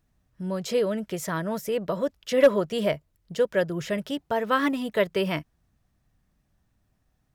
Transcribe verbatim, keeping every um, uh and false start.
मुझे उन किसानों से बहुत चिढ़ होती है जो प्रदूषण की परवाह नहीं करते हैं।